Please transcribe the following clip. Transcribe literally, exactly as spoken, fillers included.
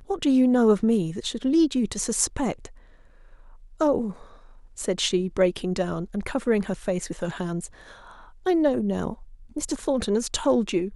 What do you know of me that should lead you to suspect—" "Oh," said she, breaking down and covering her face with her hands, "I know now. Mister Thornton has told you.